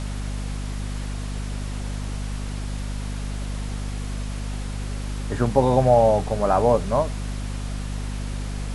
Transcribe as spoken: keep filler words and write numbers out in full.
Es un poco como, como la voz, ¿no?